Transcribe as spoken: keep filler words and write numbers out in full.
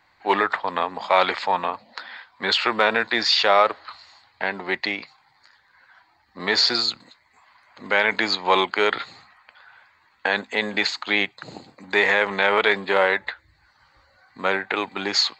उलट होना, मुखालिफ होना। Mister Bennett is sharp and witty, Mrs Bennett is vulgar and indiscreet. They have never enjoyed marital bliss